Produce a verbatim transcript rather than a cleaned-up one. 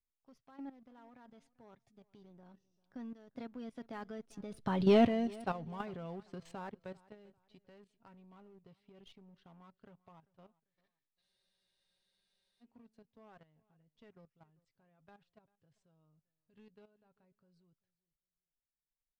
Cu spaimele de la ora de sport, de pildă, când trebuie să te agăți de spaliere sau, mai rău, să sari peste, citez, animalul de fier și mușama crăpată, necruțătoare ale celorlalți care abia așteaptă să râdă dacă ai căzut.